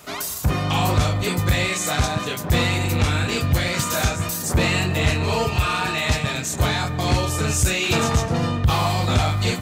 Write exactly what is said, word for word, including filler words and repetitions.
All of you bastards, you big money wasters, spending more money than square folks and seeds.